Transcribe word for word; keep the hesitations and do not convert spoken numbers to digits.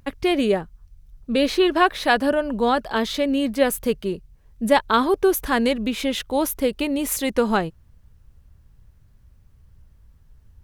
Bacteria বেশিরভাগ সাধারণ গঁদ আসে নির্যাস থেকে, যা আহত স্থানের বিশেষ কোষ থেকে নিঃসৃত হয়।